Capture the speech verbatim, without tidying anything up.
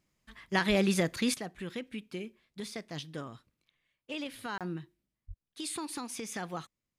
la réalisatrice la plus réputée de cet âge d'or. Et les femmes qui sont censées savoir